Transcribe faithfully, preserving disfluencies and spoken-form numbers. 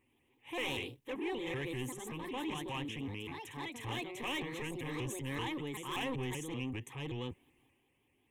Hey, the real trick is somebody's watching me. Type, type, type, gentle listener. I was, I was singing the title of